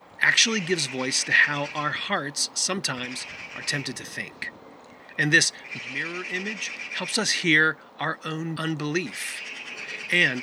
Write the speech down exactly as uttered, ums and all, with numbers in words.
actually gives voice to how our hearts sometimes are tempted to think. And this mirror image helps us hear our own unbelief. And